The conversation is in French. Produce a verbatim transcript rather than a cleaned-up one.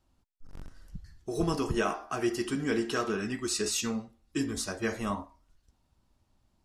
Romain Doria avait été tenu à l'écart de la négociation et ne savait rien.